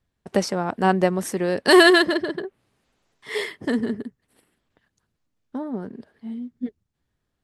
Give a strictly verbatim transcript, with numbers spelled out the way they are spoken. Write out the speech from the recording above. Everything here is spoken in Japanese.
私は何でもする。そうなんだね。